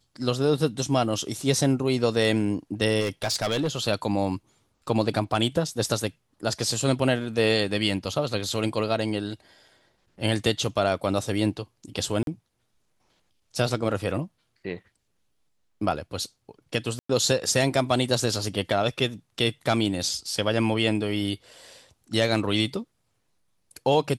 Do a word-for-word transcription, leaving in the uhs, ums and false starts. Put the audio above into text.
los dedos de tus manos hiciesen ruido de, de cascabeles, o sea, como, como de campanitas, de estas de las que se suelen poner de, de viento, ¿sabes? Las que se suelen colgar en el, en el techo para cuando hace viento y que suenen. ¿Sabes a lo que me refiero, no? Sí. Vale, pues que tus dedos se- sean campanitas de esas y que cada vez que, que camines se vayan moviendo y, y hagan ruidito. O que